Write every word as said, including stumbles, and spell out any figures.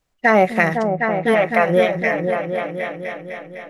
ใช่ค่ะใช่ค่ะแยกกันแยกกันแยกกัน